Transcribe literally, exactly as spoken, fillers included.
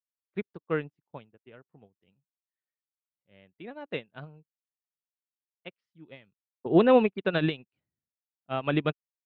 cryptocurrency coin that they are promoting. And tingnan natin ang X U M. So, una mo makikita na link, ah, maliban